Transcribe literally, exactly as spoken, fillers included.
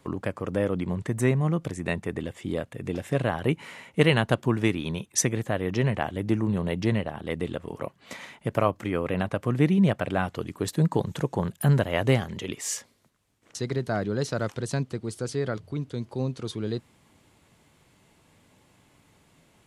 Luca Cordero di Montezemolo, presidente della Fiat e della Ferrari, e Renata Polverini, segretaria generale dell'Unione Generale del Lavoro. E proprio Renata Polverini ha parlato di questo incontro con Andrea De Angelis. Segretario, lei sarà presente questa sera al quinto incontro sulle lettere